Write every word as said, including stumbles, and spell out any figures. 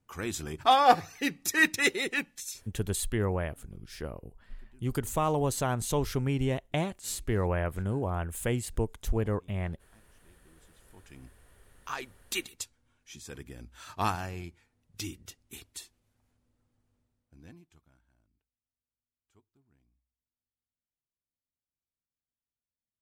crazily, "I did it!" to the Spiro Avenue Show. You could follow us on social media at Spiro Avenue on Facebook, Twitter, and... "I did it," she said again. "I did it." And then he took her hand, took the ring,